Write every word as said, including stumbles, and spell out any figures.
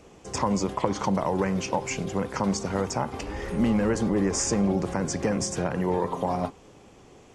Tons of close combat or ranged options when it comes to her attack. I mean, there isn't really a single defence against her, and you will require